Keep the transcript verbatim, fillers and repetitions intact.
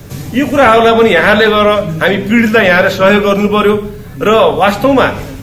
यी कुराहरूलाई पनि यहाँले गएर हामी पीडितलाई यहाँले सहयोग गर्नु पर्यो र वास्तवमा